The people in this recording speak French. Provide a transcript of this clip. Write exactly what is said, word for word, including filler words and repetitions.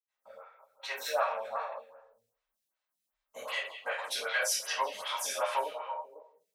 Ok, c'est là. Ok, bah écoute, merci Thibaut pour toutes ces infos.